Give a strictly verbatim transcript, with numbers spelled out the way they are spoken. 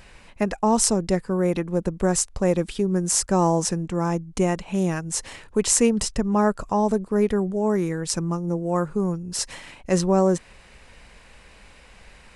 and also decorated with a breastplate of human skulls and dried dead hands, which seemed to mark all the greater warriors among the Warhoons, as well as